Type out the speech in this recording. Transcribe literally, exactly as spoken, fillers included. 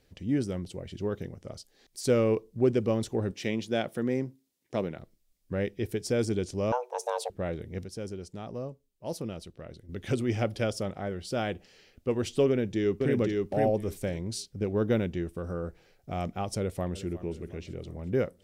to use them. That's why she's working with us. So would the bone score have changed that for me? Probably not, right? If it says that it's low, that's not surprising. If it says that it's not low, also not surprising, because we have tests on either side, but we're still going to do pretty much do all the things that we're going to do for her um, outside of pharmaceuticals because she doesn't want to do it.